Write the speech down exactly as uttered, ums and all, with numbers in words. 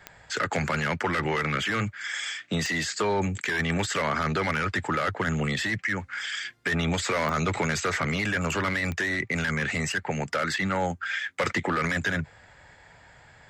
acompañado por la gobernación. Insisto que venimos trabajando de manera articulada con el municipio, venimos trabajando con estas familias, no solamente en la emergencia como tal, sino particularmente en el